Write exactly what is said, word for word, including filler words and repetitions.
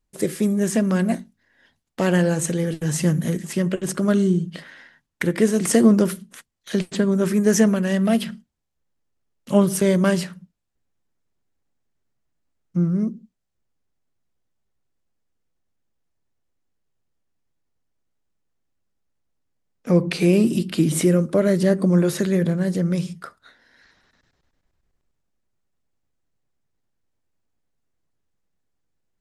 este fin de semana para la celebración. Eh, siempre es como el, creo que es el segundo, f- el segundo fin de semana de mayo, once de mayo. Ujú. Ok, ¿y qué hicieron por allá? ¿Cómo lo celebran allá en México?